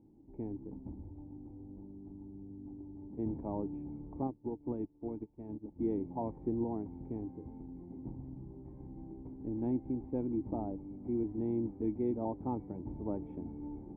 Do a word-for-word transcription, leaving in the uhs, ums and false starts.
Kansas. In college, Crop will play for the Kansas Jayhawks in Lawrence, Kansas. In nineteen seventy-five, he was named the Gate All-Conference selection.